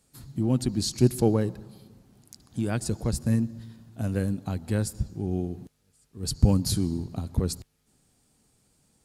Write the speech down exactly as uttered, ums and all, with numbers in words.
You want to be straightforward. You ask a question, and then our guest will respond to our question.